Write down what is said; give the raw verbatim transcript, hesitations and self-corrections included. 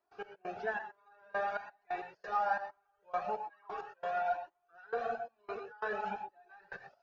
جاءك يسعى وهم عسى فأنت عنه